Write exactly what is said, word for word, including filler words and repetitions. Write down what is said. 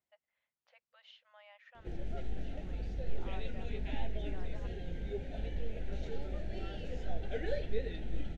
tek başıma, yani şu an mesela tek başımayım. I really did it.